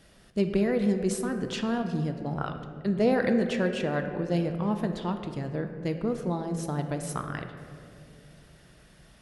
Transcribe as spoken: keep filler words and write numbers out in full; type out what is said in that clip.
They buried him beside the child he had loved, and there in the churchyard where they had often talked together, they both lie side by side.